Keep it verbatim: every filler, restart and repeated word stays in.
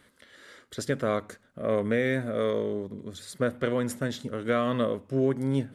Přesně tak. My jsme prvoinstanční orgán. Původní